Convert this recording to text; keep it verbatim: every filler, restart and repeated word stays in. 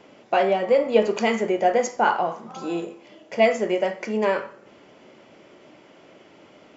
but ya then you have to cleanse the data that's part of the cleanse the data clean up